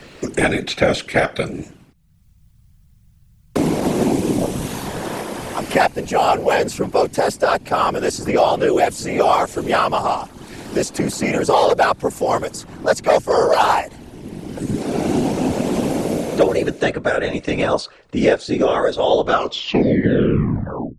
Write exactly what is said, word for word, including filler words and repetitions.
and its test captain. I'm Captain John Wenz from Boat Test dot com, and this is the all-new F C R from Yamaha. This two-seater is all about performance. Let's go for a ride. Don't even think about anything else. The F C R is all about soul.